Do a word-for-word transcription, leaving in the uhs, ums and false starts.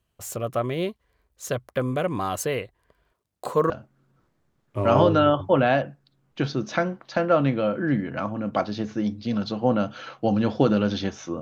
सहस्रतमे सेप्टेम्बर् मासे खुर् 然后呢，后来就是参参照那个日语，然后呢把这些词引进了之后呢，我们就获得了这些词。